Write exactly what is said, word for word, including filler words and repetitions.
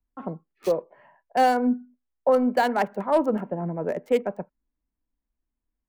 machen. So. Ähm, und dann war ich zu Hause und habe dann auch noch mal so erzählt, was da